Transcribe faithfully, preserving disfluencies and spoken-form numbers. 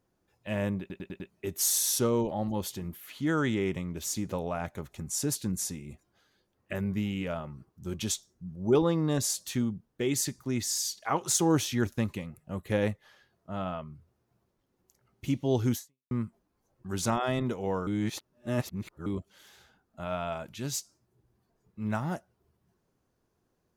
And it's so almost infuriating to see the lack of consistency and the um, the just willingness to basically outsource your thinking. Okay, um, people who seem resigned or uh, just not